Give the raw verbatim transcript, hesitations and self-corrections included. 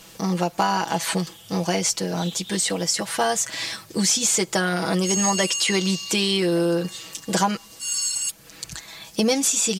on va pas à fond, on reste un petit peu sur la surface. Aussi, c'est un, un événement d'actualité euh, drame. Et même si c'est